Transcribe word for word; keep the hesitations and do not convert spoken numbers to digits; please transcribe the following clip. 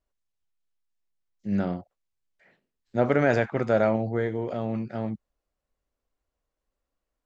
No. No, pero me hace acordar a un juego, a un, a un